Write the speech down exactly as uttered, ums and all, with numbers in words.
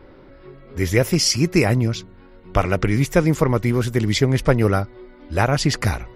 Desde hace siete años, para la periodista de informativos y televisión española, Lara Siscar.